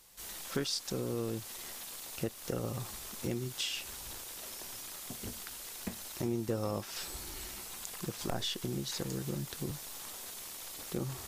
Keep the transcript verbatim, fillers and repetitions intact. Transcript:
First, uh, get the image. I mean the the flash image that we're going to do.